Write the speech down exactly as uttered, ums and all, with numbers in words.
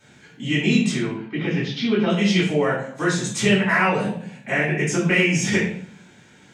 You need to, because it's Chiwetel Ejiofor versus Tim Allen, and it's amazing.